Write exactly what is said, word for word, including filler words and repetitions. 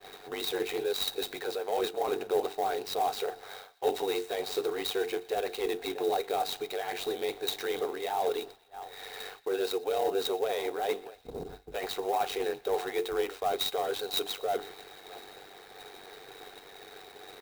researching this is because I've always wanted to build a flying saucer. Hopefully, thanks to the research of dedicated people like us, we can actually make this dream a reality. Where there's a will, there's a way, right? Thanks for watching, and don't forget to rate five stars and subscribe.